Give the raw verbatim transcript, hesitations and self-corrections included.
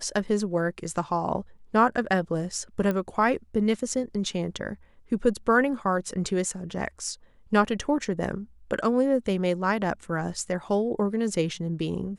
of his work is the hall, not of Eblis, but of a quite beneficent enchanter, who puts burning hearts into his subjects, not to torture them, but only that they may light up for us their whole organization and being.